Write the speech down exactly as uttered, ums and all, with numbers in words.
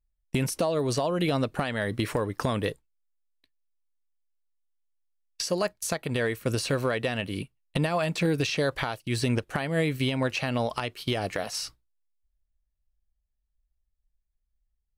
The installer was already on the primary before we cloned it. Select secondary for the server identity, and now enter the share path using the primary VMware channel I P address.